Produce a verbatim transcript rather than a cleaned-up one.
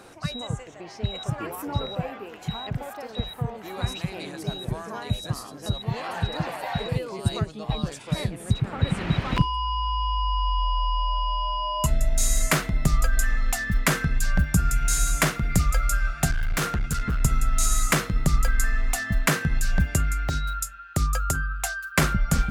Smoke could be seen from blocks away, and protesters hurled trash cans and flash bombs of war working industry in partisan fight.